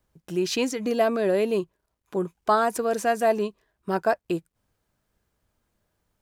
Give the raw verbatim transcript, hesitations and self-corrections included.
कितलींशींच डिलां मेळयलीं, पूण पांच वर्सां जालीं म्हाका एक्